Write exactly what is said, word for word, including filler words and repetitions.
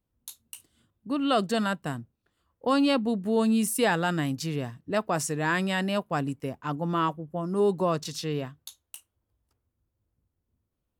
Goodluck Jonathan, onye bụbu onye isi ala Naịjirịa, lekwasịrị anya n'ịkwalite agụmakwụkwọ n'oge ọchịchị ya.